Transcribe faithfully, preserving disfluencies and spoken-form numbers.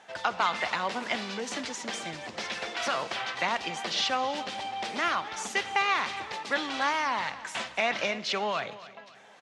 about the album and listen to some samples. So that is the show. Now sit back, relax, and enjoy.